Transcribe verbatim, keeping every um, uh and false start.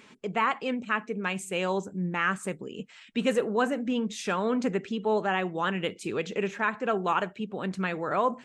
that impacted my sales massively because it wasn't being shown to the people that I wanted it to. It, it attracted a lot of people into my world